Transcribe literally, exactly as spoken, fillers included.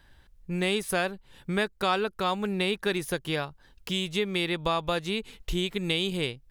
नेईं सर, में कल्ल कम्म नेईं करी सकेआ की जे मेरे बाबा जी ठीक नेईं हे।